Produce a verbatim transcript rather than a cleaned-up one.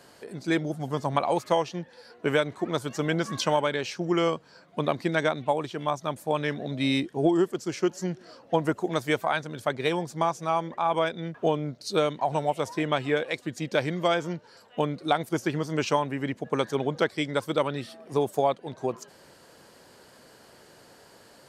ins Leben rufen, wo wir uns noch mal austauschen. Wir werden gucken, dass wir zumindest schon mal bei der Schule und am Kindergarten bauliche Maßnahmen vornehmen, um die Höfe zu schützen. Und wir gucken, dass wir vereinzelt mit Vergräbungsmaßnahmen arbeiten und ähm, auch noch mal auf das Thema hier explizit da hinweisen. Und langfristig müssen wir schauen, wie wir die Population runterkriegen. Das wird aber nicht sofort und kurz.